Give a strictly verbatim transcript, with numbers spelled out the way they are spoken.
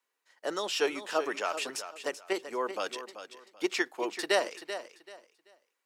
And they'll show you coverage options that fit your budget. Get your quote today.